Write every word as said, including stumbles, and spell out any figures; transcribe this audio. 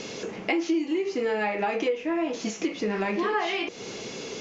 And she lives in a like luggage, right? She sleeps in a luggage. Yeah, right.